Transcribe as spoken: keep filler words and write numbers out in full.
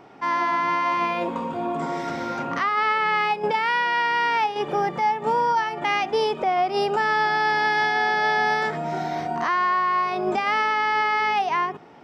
Andai ku terbuang tak diterima, andai aku